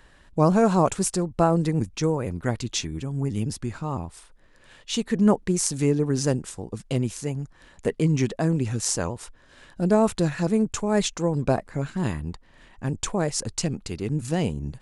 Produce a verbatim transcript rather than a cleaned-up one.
While her heart was still bounding with joy and gratitude on William's behalf, she could not be severely resentful of anything that injured only herself, and after having twice drawn back her hand, and twice attempted in vain